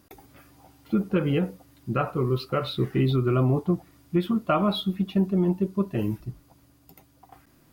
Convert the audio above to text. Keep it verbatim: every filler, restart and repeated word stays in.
Tuttavia, dato lo scarso peso della moto, risultava sufficientemente potente.